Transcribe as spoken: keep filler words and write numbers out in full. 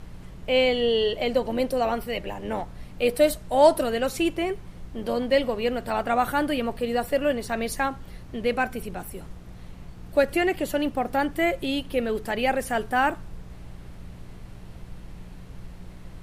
el, el documento de avance de plan, no. Esto es otro de los ítems donde el Gobierno estaba trabajando y hemos querido hacerlo en esa mesa de participación. Cuestiones que son importantes y que me gustaría resaltar